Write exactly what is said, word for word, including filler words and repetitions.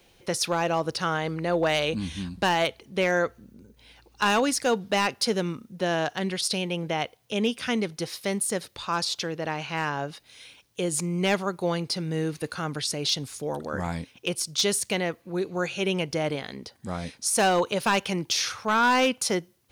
this right all the time. No way. Mm-hmm. But there, I always go back to the the understanding that any kind of defensive posture that I have is never going to move the conversation forward. Right. It's just going to, we're hitting a dead end. Right. So if I can try to